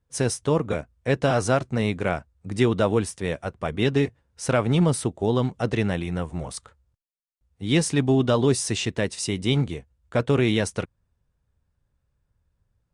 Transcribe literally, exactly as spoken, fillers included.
CS:TORGO – это азартная игра, где удовольствие от победы сравнимо с уколом адреналина в мозг. Если бы удалось сосчитать все деньги, которые я стр...